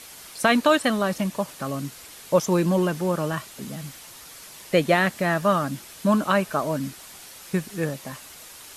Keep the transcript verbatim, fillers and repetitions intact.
Sain toisenlaisen kohtalon, osui mulle vuoro lähtijän. Te jääkää vaan, mun aika on, hyv yötä.